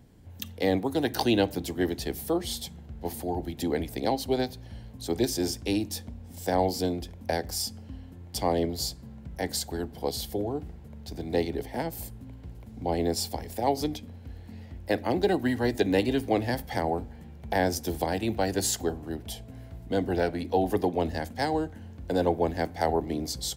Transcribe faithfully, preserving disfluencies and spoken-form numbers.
And we're going to clean up the derivative first before we do anything else with it. So this is eight thousand x times x squared plus four to the negative half minus five thousand. And I'm going to rewrite the negative one half power as dividing by the square root. Remember, that would be over the one half power, and then a one half power means